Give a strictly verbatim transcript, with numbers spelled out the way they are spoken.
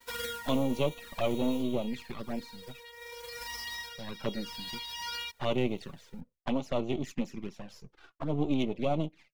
Anılacak, ailene iyi gelmiş bir adamsındır. Veya kadınsındır. Tarihe geçersin. Ama sadece üç nesil geçersin. Ama bu iyidir. Yani